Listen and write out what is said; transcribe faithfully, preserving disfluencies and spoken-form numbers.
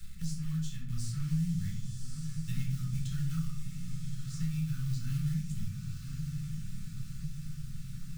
His lordship was so angry that he got me turned off, saying I was angry.